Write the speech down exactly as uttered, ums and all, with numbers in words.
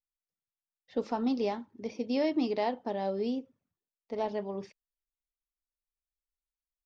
Su familia decidió emigrar para huir de la revolución.